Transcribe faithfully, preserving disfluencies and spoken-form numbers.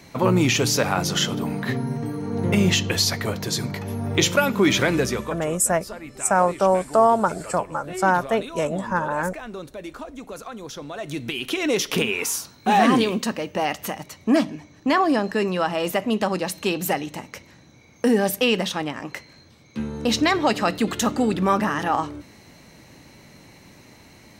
ahol mi is összeházasodunk. És összeköltözünk. És Franco is rendezi a kapcsolatát. 美食受到多民族文化的影響。Skandont pedig hagyjuk az anyósommal együtt békén, és kész. Várjunk csak egy percet. Nem, nem olyan könnyű a helyzet, mint ahogy azt képzelitek. Ő az édesanyánk. És nem hagyhatjuk csak úgy magára.